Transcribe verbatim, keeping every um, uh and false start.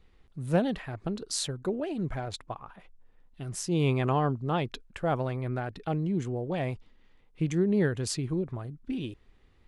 Then it happened Sir Gawain passed by, and seeing an armed knight traveling in that unusual way, he drew near to see who it might be.